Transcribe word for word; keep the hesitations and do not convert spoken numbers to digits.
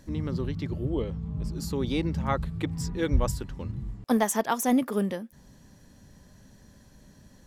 Nicht mehr so richtig Ruhe. Es ist so, jeden Tag gibt es irgendwas zu tun. Und das hat auch seine Gründe.